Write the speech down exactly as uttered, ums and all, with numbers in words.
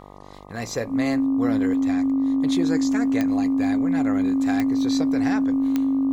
And I said, man, we're under attack. And she was like, stop getting like that. We're not under attack. It's just something happened.